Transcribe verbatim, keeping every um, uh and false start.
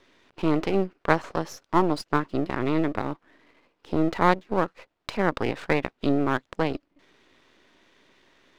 Panting, breathless, almost knocking down Annabelle, came Todd York, terribly afraid of being marked late.